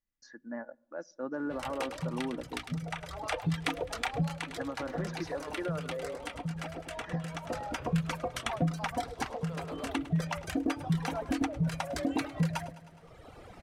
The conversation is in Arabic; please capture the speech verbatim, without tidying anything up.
في دماغك، بس هو ده اللي بحاول اوصله لك. انت ما فرفشتش قبل كده ولا ايه؟